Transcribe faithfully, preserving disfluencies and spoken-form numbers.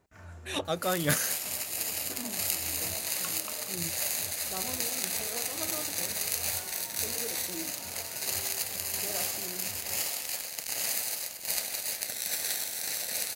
あかんやん。